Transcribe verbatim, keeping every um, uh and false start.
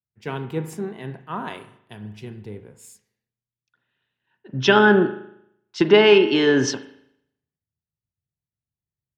John Gibson, and I am Jim Davis. John, today is